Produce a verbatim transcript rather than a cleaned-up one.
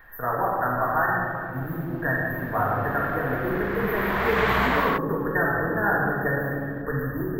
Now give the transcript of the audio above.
Sarawak tambahan ini bukan istimewa, tetapi yang lebih penting saya fikir untuk benar-benar menjadi pendidik